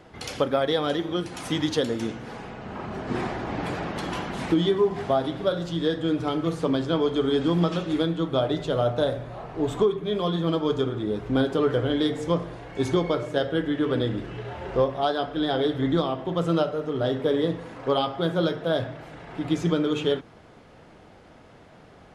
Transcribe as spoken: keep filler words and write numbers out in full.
पर गाड़ी हमारी बिल्कुल सीधी चलेगी। तो ये वो बारीकी वाली चीज़ है जो इंसान को समझना बहुत ज़रूरी है, जो मतलब इवन जो गाड़ी चलाता है उसको इतनी नॉलेज होना बहुत ज़रूरी है। मैंने चलो डेफिनेटली इसको इसके ऊपर सेपरेट वीडियो बनेगी। तो आज आपके लिए आ गई वीडियो। आपको पसंद आता है तो लाइक करिए, और आपको ऐसा लगता है कि किसी बंदे को शेयर